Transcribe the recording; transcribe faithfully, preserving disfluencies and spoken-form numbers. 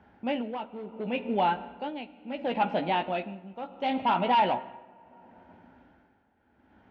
ไม่รู้อ่ะกูกูไม่กลัวก็ไงไม่เคยทำสัญญากันไว้ก็แจ้งความไม่ได้หรอก